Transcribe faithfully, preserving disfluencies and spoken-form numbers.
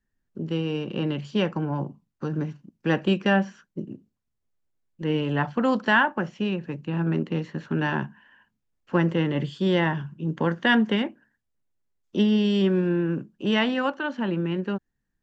de energía, como pues me platicas de la fruta, pues sí, efectivamente esa es una fuente de energía importante. Y, mm, y hay otros alimentos